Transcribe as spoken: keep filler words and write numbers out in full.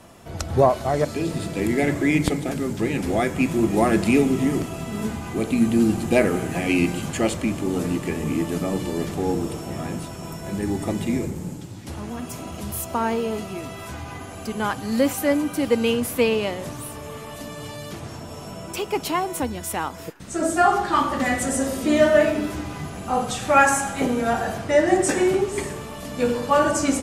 Well, I got business there. You got to create some type of brand. Why people would want to deal with you? Mm-hmm. What do you do that's better, and how you trust people, and you can you develop a rapport with the clients, and they will come to you. I want to inspire you. Do not listen to the naysayers. Take a chance on yourself. So self-confidence is a feeling of trust in your abilities, your qualities.